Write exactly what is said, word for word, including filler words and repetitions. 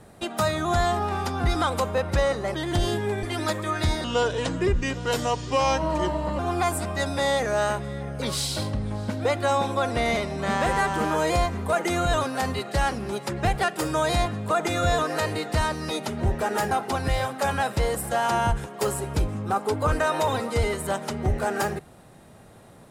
Ish, beta ungonena. Beta tunoye, kodi we unanditani. Beta tunoye, kodi we unanditani. Ukana napone, ukana vesa. Kosi, makukonda monjeza. Ukana